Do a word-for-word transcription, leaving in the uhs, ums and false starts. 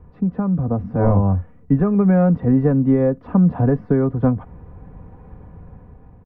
칭찬받았어요. 어. 이 정도면 제니잔디에 참 잘했어요 도장